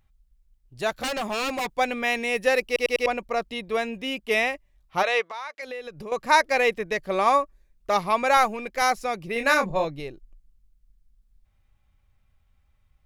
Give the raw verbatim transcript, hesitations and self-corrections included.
जखन हम अपन मैनेजरकेँ अपन प्रतिद्वन्द्वीकेँ हरयबाक लेल धोखा करैत देखलहुँ तऽ हमरा हुनकासँ घृणा भऽ गेल।